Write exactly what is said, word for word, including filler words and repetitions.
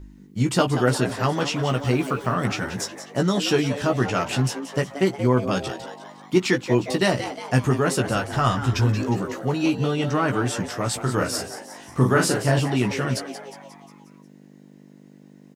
You tell Progressive how much you want to pay for car insurance, and they'll show you coverage options that fit your budget. Get your quote today at Progressive dot com to join the over twenty-eight million drivers who trust Progressive. Progressive Casualty Insurance.